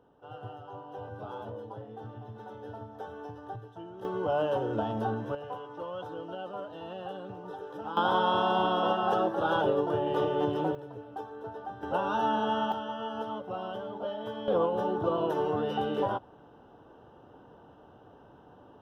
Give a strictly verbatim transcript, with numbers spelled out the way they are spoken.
I'll fly away to a land where joys will never end. I'll fly away. I'll fly away, oh glory.